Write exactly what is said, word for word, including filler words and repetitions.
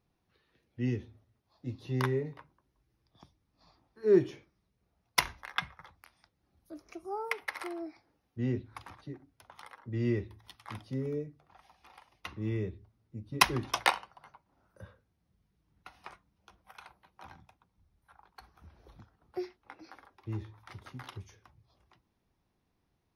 Bir, iki, üç. Bir, iki, bir, iki, bir, iki, üç. Bir, iki, üç.